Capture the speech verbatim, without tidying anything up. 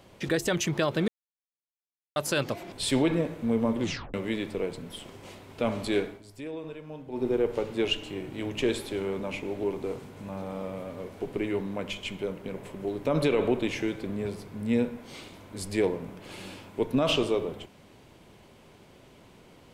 Гостям чемпионата мира процентов. Сегодня мы могли увидеть разницу. Там, где сделан ремонт благодаря поддержке и участию нашего города на, по приему матча чемпионата мира по футболу, и там, где работа еще это не, не сделана. Вот наша задача